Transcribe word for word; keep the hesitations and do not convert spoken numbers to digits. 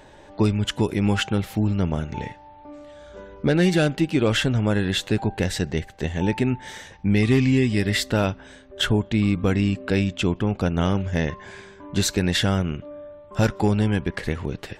कोई मुझको emotional fool न मान ले। मैं नहीं जानती कि रोशन हमारे रिश्ते को कैसे देखते हैं, लेकिन मेरे लिए ये रिश्ता छोटी बड़ी कई चोटों का नाम है जिसके निशान हर कोने में बिखरे हुए थे।